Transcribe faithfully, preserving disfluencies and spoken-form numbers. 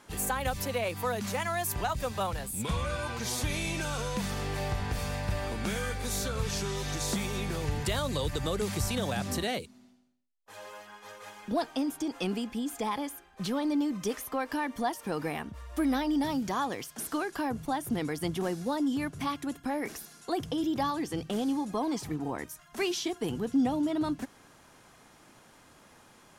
Sign up today for a generous welcome bonus. Moto Casino, America's social casino. Download the Moto Casino app today. Want instant M V P status? Join the new Dick's Scorecard Plus program. For ninety-nine dollars, Scorecard Plus members enjoy one year packed with perks, like eighty dollars in annual bonus rewards, free shipping with no minimum per-